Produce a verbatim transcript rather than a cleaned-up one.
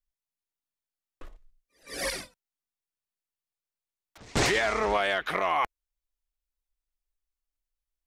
Первая кровь!